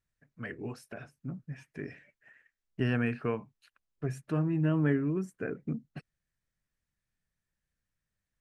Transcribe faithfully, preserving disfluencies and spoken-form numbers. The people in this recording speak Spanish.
me gustas, ¿no? Este, y ella me dijo, pues tú a mí no me gustas, ¿no?